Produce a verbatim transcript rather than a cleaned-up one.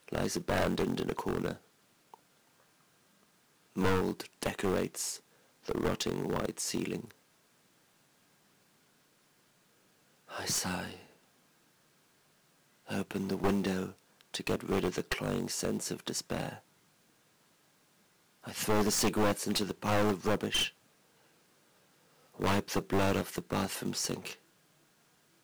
lies abandoned in a corner. Mold decorates the rotting white ceiling. I sigh, open the window to get rid of the cloying sense of despair. I throw the cigarettes into the pile of rubbish, wipe the blood off the bathroom sink,